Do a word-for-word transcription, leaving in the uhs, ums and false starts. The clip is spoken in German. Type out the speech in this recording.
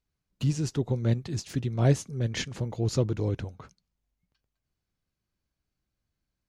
Dieses Dokument ist für die meisten Menschen von großer Bedeutung.